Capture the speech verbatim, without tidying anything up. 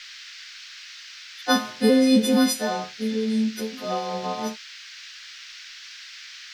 あ、病院行きました。病院とか。